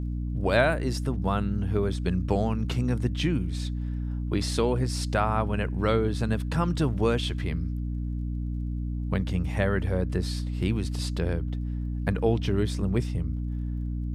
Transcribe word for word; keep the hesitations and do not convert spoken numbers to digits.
Where is the one who has been born King of the Jews? We saw his star when it rose and have come to worship him." When King Herod heard this, he was disturbed, and all Jerusalem with him.